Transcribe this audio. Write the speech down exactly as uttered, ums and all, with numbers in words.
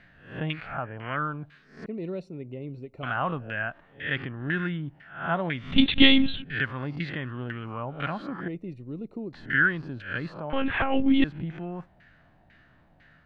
think, how they learn. It's going to be interesting, the games that come out of that. They can really not only teach games differently, teach games really, really well, but also create these really cool experiences based on how we as people